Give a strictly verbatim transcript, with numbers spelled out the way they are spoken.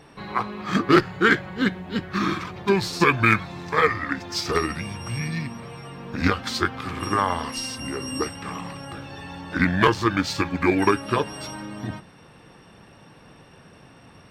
To se mi velice líbí, jak se krásně lekáte. I na zemi se budou lekat